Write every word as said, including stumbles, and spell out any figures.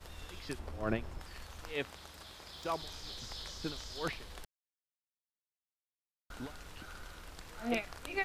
in the morning if someone is an abortion. Like,